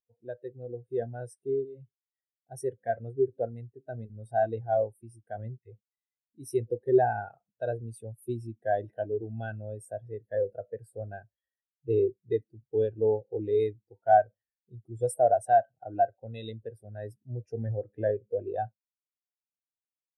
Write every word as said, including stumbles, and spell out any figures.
La tecnología más que acercarnos virtualmente también nos ha alejado físicamente. Y siento que la transmisión física, el calor humano de estar cerca de otra persona, de, de tu poderlo oler, tocar, incluso hasta abrazar, hablar con él en persona es mucho mejor que la virtualidad.